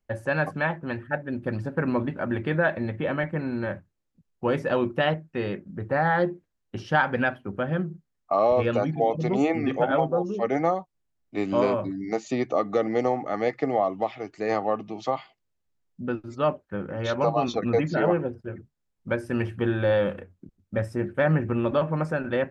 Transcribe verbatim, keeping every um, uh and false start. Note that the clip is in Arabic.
بس انا سمعت من حد إن كان مسافر المالديف قبل كده ان في اماكن كويسه قوي بتاعت بتاعت الشعب نفسه، فاهم؟ اه، هي بتاعت نظيفه برضه، مواطنين نظيفه هم قوي برضه. موفرينها لل- اه للناس تيجي تأجر منهم أماكن، وعلى البحر تلاقيها برضو، صح؟ بالظبط، هي مش برضه تبع شركات نظيفه قوي، سياحة. بس بس مش بال بس فاهم، مش بالنظافه مثلا اللي هي